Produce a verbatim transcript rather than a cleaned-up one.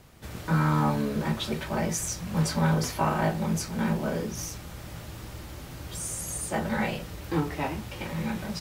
Um, actually twice. Once when I was five, once when I was seven or eight. Okay. Can't remember.